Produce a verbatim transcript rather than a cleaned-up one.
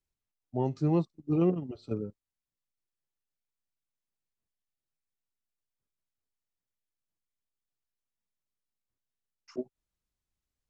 Mantığıma sığdıramıyorum mesela. Çok